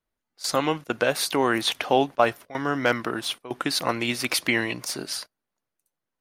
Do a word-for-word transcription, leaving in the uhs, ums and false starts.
Some of the best stories told by former members focus on these experiences.